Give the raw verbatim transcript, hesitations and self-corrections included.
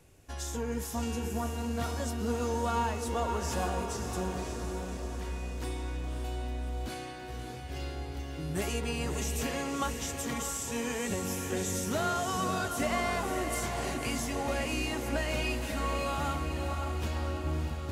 So fond of one another's blue eyes, what was I to do? Maybe it was too much too soon. If the slow dance is your way of making